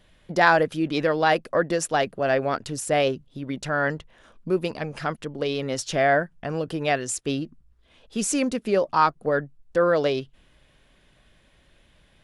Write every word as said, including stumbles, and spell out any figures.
"Doubt if you'd either like or dislike what I want to say," he returned, moving uncomfortably in his chair and looking at his feet. He seemed to feel awkward, thoroughly.